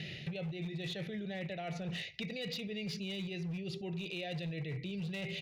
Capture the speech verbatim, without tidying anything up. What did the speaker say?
भी आप देख लीजिए, शेफील्ड यूनाइटेड, आर्सेनल, कितनी अच्छी विनिंग्स की हैं ये व्यू स्पोर्ट की एआई जनरेटेड टीम्स ने।